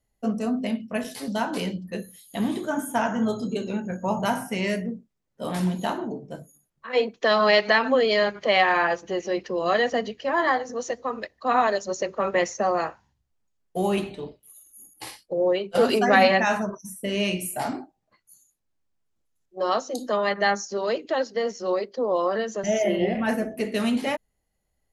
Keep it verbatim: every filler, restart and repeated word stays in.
eu não tenho tempo para estudar mesmo, porque é muito cansado e no outro dia eu tenho que acordar cedo, então é muita luta. Ah, então é da manhã até às dezoito horas. É de que horários você come... Qual horas você começa lá? Oito. Oito Eu e saio vai. de a- casa às seis, sabe? Nossa, então é das oito às dezoito horas, É, assim. mas é porque tem um intervalo.